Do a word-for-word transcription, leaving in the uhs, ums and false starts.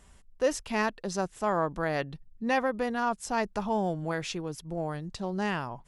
This cat is a thoroughbred, never been outside the home where she was born till now.